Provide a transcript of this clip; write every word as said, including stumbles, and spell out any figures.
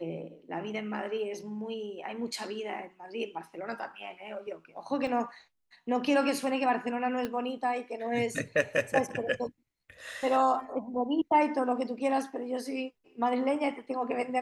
eh, la vida en Madrid es muy... Hay mucha vida en Madrid, en Barcelona también, ¿eh? Oye, que, ojo que no, no quiero que suene que Barcelona no es bonita y que no es... ¿sabes? Pero, pero es bonita y todo lo que tú quieras, pero yo soy madrileña y te tengo que vender